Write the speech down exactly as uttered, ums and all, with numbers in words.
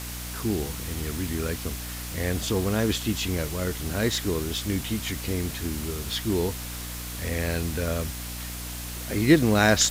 cool, and you really like them. And so when I was teaching at Wyerton High School, this new teacher came to the school, and uh, he didn't last